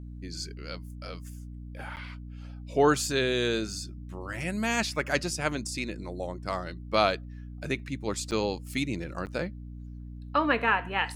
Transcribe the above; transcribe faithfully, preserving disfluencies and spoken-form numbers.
is of, of uh, horses, bran mash. Like I just haven't seen it in a long time, but I think people are still feeding it, aren't they? Oh my God, yes.